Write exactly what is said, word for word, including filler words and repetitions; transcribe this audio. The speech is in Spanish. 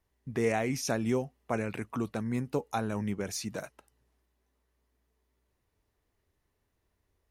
De ahí salió para el reclutamiento a la universidad.